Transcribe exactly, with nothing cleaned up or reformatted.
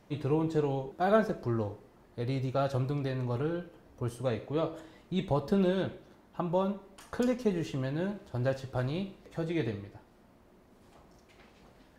들어온 채로 빨간색 불로 엘이디가 점등되는 것을 볼 수가 있고요. 이 버튼을 한번 클릭해 주시면은 전자칠판이 켜지게 됩니다.